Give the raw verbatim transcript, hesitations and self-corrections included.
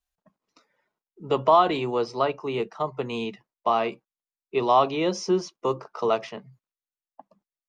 The body was likely accompanied by Eulogius's book collection.